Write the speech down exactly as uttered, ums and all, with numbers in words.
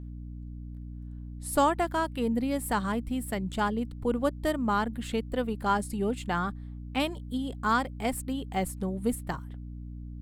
સો ટકા કેન્દ્રીય સહાયથી સંચાલિત પૂર્વોત્તર માર્ગ ક્ષેત્ર વિકાસ યોજના એનઈઆરએસડીએસનું વિસ્તાર.